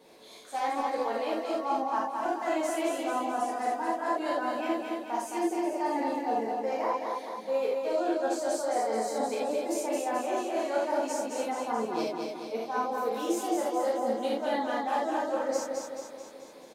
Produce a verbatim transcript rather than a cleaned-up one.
Sabemos que con esto vamos a fortalecer y vamos a sacar más rápido también pacientes que están en lista de espera de todo el proceso de atención de especialidad médica y de otras disciplinas también. Estamos felices de poder cumplir con el mandato de nuestro presidente.